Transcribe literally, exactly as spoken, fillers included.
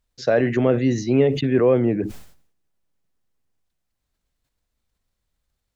aniversário de uma vizinha que virou amiga.